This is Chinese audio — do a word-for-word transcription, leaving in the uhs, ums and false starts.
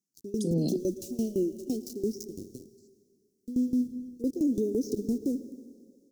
所以我觉得太太休闲了。嗯，我感觉我喜欢会